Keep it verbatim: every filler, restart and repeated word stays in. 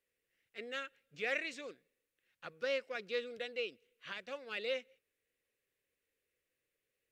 እና jarri sun abbaa koo ajjeesuu hin dandeenye haa ta'u malee